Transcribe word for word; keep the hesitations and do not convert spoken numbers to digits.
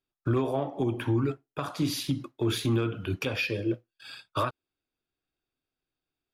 Laurent O'Toole participe au synode de Cashel,